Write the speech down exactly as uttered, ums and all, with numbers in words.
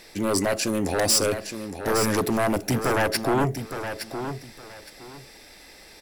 značením v hlase, poviem, že tu máme typovačku.